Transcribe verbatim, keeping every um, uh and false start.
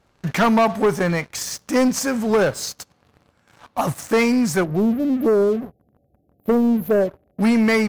come up with an extensive list of things that we can do, things that we may